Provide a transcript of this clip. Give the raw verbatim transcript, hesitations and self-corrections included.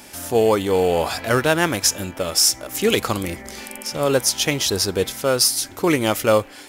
for your aerodynamics and thus fuel economy. So let's change this a bit. First, cooling airflow.